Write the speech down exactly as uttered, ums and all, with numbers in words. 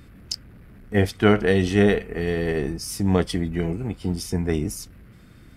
F dört E C e, sim maçı videomuzun ikincisindeyiz.